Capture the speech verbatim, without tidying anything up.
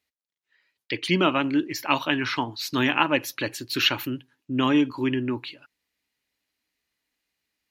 Der Klimawandel ist auch eine Chance, neue Arbeitsplätze zu schaffen, neue grüne Nokia.